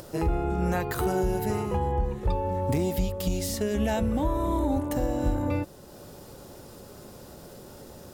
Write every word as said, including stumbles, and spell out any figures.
On a crevé des vies qui se lamentent.